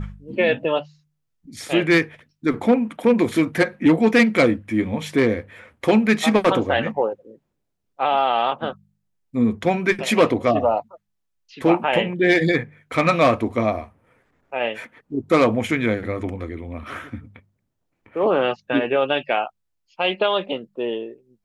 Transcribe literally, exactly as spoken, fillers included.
にかいやってます。それで、で今今度それて、横展開っていうのをして、飛んで千葉とかね。ねああ、うん。飛んで千葉とか、千葉千葉とはい、飛んで神奈川とか、はい。言ったら面白いんじゃないかなと思うんだけどな。どうなんですかね。でもなんか、埼玉県って